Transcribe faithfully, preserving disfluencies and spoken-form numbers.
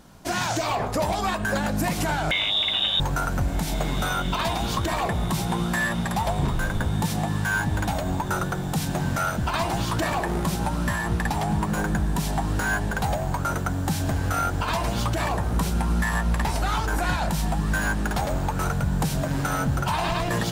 Stopp! Robert, der Ticker! Ein Stopp! Ein Stopp! Ein Stopp! Schnauze! Ein